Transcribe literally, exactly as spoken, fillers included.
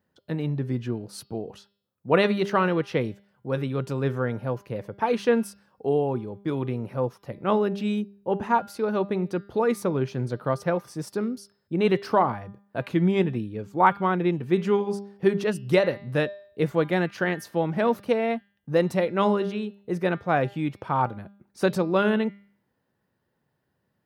an individual sport. Whatever you're trying to achieve, whether you're delivering healthcare for patients, or you're building health technology, or perhaps you're helping deploy solutions across health systems, you need a tribe, a community of like-minded individuals who just get it that if we're going to transform healthcare, then technology is going to play a huge part in it. So to learn and